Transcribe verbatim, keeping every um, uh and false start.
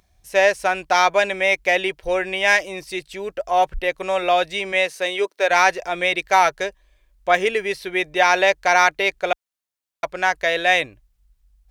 सए सन्ताबनमे California institute of टेक्नोलॉजीमे संयुक्त राज्य अमेरिकाक पहिल विश्वविद्यालय कराटे क्लबक स्थापना कयलनि।